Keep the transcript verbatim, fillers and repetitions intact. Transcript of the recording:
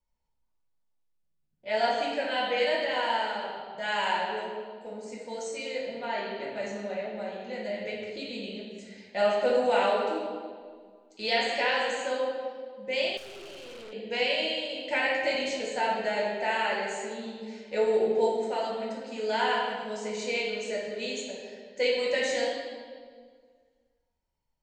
Ela fica na beira da, da água, como se fosse uma ilha, mas não é uma ilha, né? É bem pequenininha. Ela fica no alto e as casas são bem bem características, sabe, da Itália, assim. Eu, o povo fala muito que lá, quando você chega, você é turista, tem muita chance.